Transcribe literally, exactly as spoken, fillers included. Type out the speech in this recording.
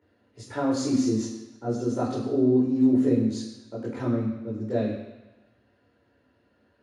His power ceases, as does that of all evil things, at the coming of the day.